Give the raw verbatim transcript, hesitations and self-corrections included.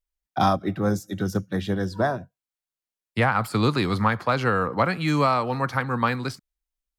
Uh, it was it was a pleasure as well. Yeah, absolutely. It was my pleasure. Why don't you uh, one more time remind listeners